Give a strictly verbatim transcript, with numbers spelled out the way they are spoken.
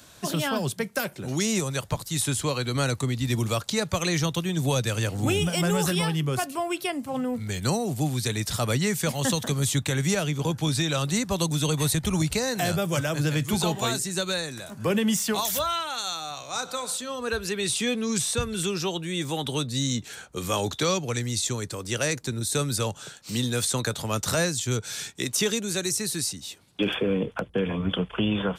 Ce Rien. soir au spectacle. Oui, on est reparti ce soir et demain à la Comédie des Boulevards. Qui a parlé? J'ai entendu une voix derrière vous. Oui, Ma- et nous, rien, pas de bon week-end pour nous. Mais non, vous, vous allez travailler, faire en sorte que Monsieur Calvi arrive reposé lundi pendant que vous aurez bossé tout le week-end. Eh ben voilà, vous avez tout compris. Je vous embrasse, Isabelle. Bonne émission. Au revoir. Attention, mesdames et messieurs, nous sommes aujourd'hui vendredi vingt octobre. L'émission est en direct. Nous sommes en mille neuf cent quatre-vingt-treize. Je... Et Thierry nous a laissé ceci. J'ai fait appel à une entreprise